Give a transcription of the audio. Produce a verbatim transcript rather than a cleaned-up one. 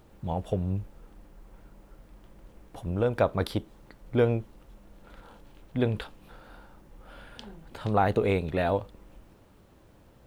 หมอผมผมเริ่มกลับมาคิดเรื่องเรื่องทำร้ายตัวเองอีกแล้ว